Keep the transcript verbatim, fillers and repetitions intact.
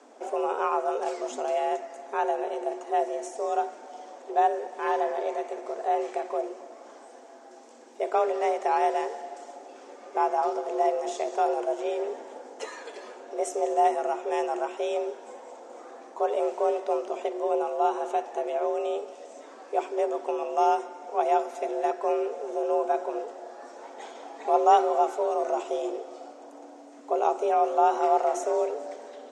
ثم أعظم البشريات على مائدة هذه السورة، بل على مائدة القرآن ككل. في قول الله تعالى بعد أعوذ بالله من الشيطان الرجيم: بسم الله الرحمن الرحيم، قل إن كنتم تحبون الله فاتبعوني يحببكم الله ويغفر لكم ذنوبكم والله غفور رحيم. قل أطيعوا الله والرسول